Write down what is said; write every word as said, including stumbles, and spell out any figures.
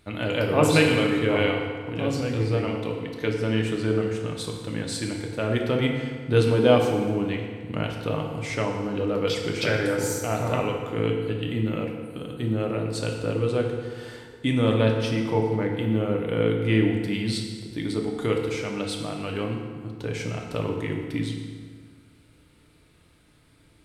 Erről az meg ja, ja, hogy az ez, ezzel nem tudok mit kezdeni, és azért nem is nagyon szoktam ilyen színeket állítani, de ez majd el fog múlni, mert a Xiaomi megy a levesbe, és átállok egy inner, inner rendszer tervezek. Inner el é dé csíkok, meg inner gé u tíz, tehát igazából körtösem lesz már nagyon, teljesen átálló gé u tíz.